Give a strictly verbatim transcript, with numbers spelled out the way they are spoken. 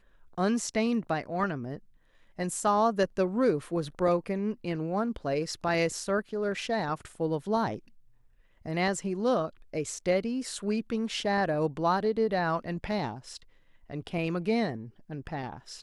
unstained by ornament, and saw that the roof was broken in one place by a circular shaft full of light. And as he looked, a steady, sweeping shadow blotted it out and passed, and came again and passed.